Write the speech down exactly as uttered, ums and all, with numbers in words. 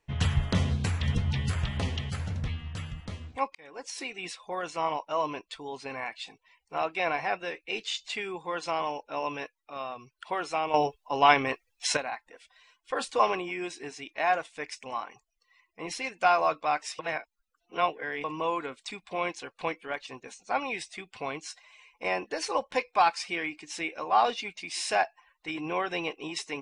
Okay, let's see these horizontal element tools in action. Now again, I have the H two horizontal element, um, horizontal alignment set active. First tool I'm going to use is the Add a Fixed Line. And you see the dialog box here, no area, a mode of two points or point direction distance. I'm going to use two points. And this little pick box here, you can see, allows you to set the northing and easting